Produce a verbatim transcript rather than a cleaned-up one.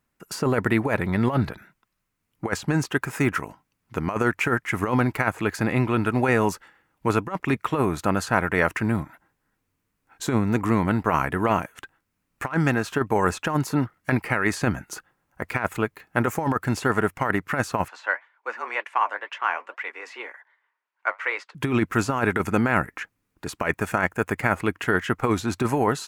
celebrity wedding in London. Westminster Cathedral, the mother church of Roman Catholics in England and Wales, was abruptly closed on a Saturday afternoon. Soon the groom and bride arrived, Prime Minister Boris Johnson and Carrie Symonds, a Catholic and a former Conservative Party press officer with whom he had fathered a child the previous year. A priest duly presided over the marriage, despite the fact that the Catholic Church opposes divorce